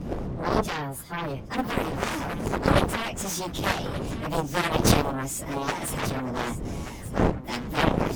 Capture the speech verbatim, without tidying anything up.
Giles, how are you? I'm very well. I'm at Directors U K. They've been very generous and let us have you on there.